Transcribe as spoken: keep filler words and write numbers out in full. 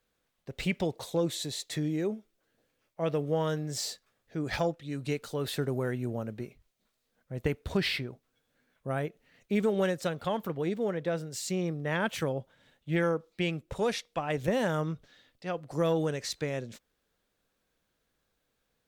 The people closest to you are the ones who help you get closer to where you want to be, right? They push you, right? Even when it's uncomfortable, even when it doesn't seem natural, you're being pushed by them to help grow and expand.